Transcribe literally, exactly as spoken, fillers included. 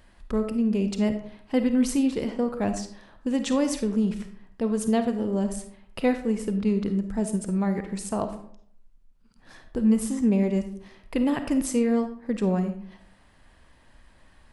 Broken engagement had been received at Hillcrest with a joyous relief that was nevertheless carefully subdued in the presence of Margaret herself. But Missus Meredith could not conceal her joy